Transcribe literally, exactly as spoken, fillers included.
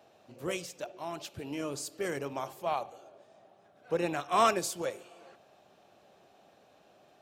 embrace the entrepreneurial spirit of my father, but in an honest way.